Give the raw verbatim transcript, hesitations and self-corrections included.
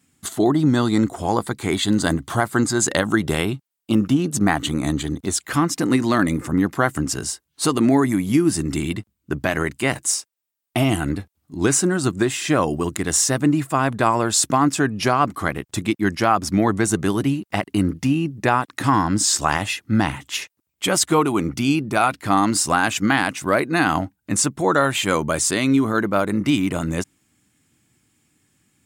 forty million qualifications and preferences every day? Indeed's matching engine is constantly learning from your preferences, so the more you use Indeed, the better it gets. And listeners of this show will get a seventy-five dollars sponsored job credit to get your jobs more visibility at Indeed.com slash match. Just go to Indeed.com slash match right now and support our show by saying you heard about Indeed on this